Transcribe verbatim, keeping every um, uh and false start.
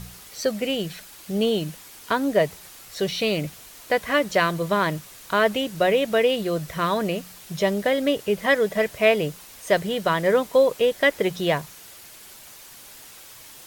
सुग्रीव, नील, अंगद, सुषेण तथा जांबवान आदि बड़े बड़े योद्धाओं ने जंगल में इधर उधर फैले सभी वानरों को एकत्र किया।